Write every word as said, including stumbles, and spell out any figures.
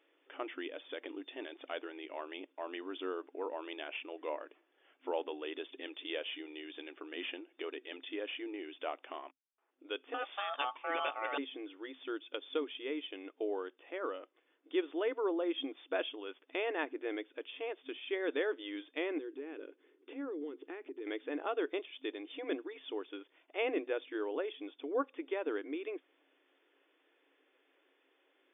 country as second lieutenants either in the Army, Army Reserve, or Army National Guard. For all the latest M T S U news and information, go to M T S U news dot com. The Telecommunications Research Association, or TARA, gives labor relations specialists and academics a chance to share their views and their data. TARA wants academics and other interested in human resources and industrial relations to work together at meetings